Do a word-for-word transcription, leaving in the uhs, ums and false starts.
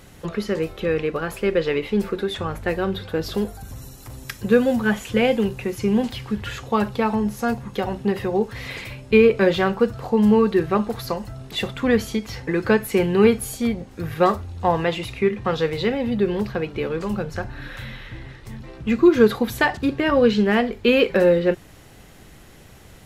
En plus avec euh, les bracelets, bah, j'avais fait une photo sur Instagram de toute façon de mon bracelet. Donc euh, c'est une montre qui coûte je crois quarante-cinq ou quarante-neuf euros. Et euh, j'ai un code promo de vingt pour cent sur tout le site. Le code c'est Noetsi vingt en majuscule. Enfin j'avais jamais vu de montre avec des rubans comme ça. Du coup je trouve ça hyper original et euh, j'aime